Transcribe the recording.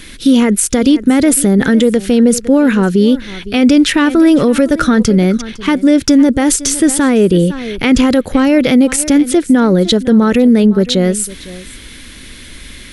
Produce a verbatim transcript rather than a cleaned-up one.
He had studied medicine under the famous Boerhaave, and in traveling over the continent, had lived in the best society, and had acquired an extensive knowledge of the modern languages.